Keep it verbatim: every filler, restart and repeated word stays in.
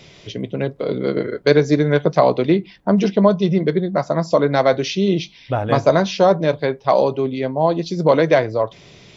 بشه، میتونه بره زیر نرخ تعادلی. همینجور که ما دیدیم، ببینید مثلا سال نود و شش بله. مثلا شاید نرخ تعادلی ما یه چیزی بالای ده هزار